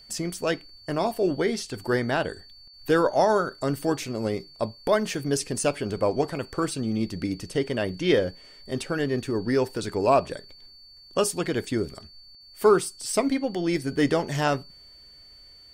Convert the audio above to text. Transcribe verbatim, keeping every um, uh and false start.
seems like an awful waste of gray matter. There are, unfortunately, a bunch of misconceptions about what kind of person you need to be to take an idea and turn it into a real physical object. Let's look at a few of them. First, some people believe that they don't have